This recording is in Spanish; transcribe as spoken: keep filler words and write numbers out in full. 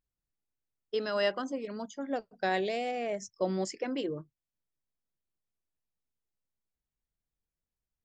Y me voy a conseguir muchos locales con música en vivo.